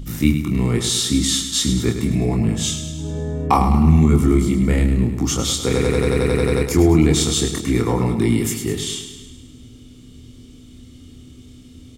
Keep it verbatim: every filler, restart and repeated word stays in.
δείπνο εσείς συνδετημόνες, αμνού ευλογημένου που σας στέλνε κι όλες σας εκπληρώνονται οι ευχές.